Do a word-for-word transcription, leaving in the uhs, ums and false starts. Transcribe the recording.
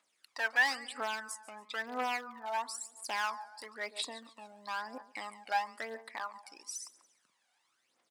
The range runs in general north-south direction in Nye and Lander counties.